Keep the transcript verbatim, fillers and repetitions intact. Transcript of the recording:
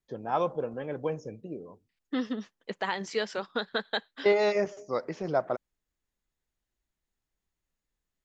Emocionado, pero no en el buen sentido. Estás ansioso. Eso, esa es la palabra.